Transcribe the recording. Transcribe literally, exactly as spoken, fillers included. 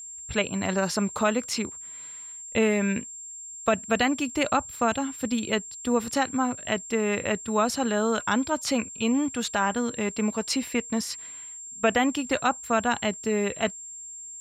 plan, eller som kollektiv. Øhm, hvordan gik det op for dig? Fordi at du har fortalt mig, at, øh, at du også har lavet andre ting, inden du startede øh, Demokratifitness. Hvordan gik det op for dig, at, øh, at